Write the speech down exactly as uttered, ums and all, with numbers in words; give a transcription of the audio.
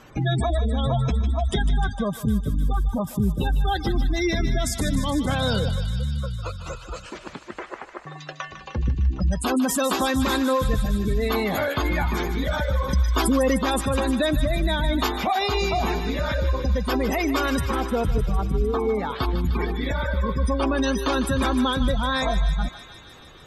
Get back your feet, back your feet. Get back you me investing mongrel. I tell myself I'm man, no get angry. Two eighty cars for London K nine. Hey! They tell me, hey man, start up the party. You put a woman in front and a man behind.